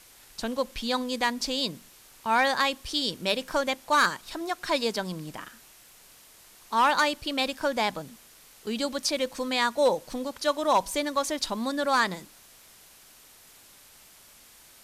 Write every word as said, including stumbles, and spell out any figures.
전국 비영리 단체인 알아이피 메디컬랩과 협력할 예정입니다. 알아이피 메디컬랩은 의료부채를 구매하고 궁극적으로 없애는 것을 전문으로 하는